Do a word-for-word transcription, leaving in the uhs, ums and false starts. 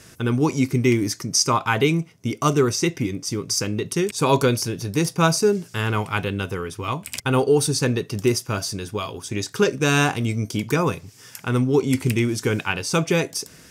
And then what you can do is can start adding the other recipients you want to send it to. So I'll go and send it to this person and I'll add another as well. And I'll also send it to this person as well. So just click there and you can keep going. And then what you can do is go and add a subject.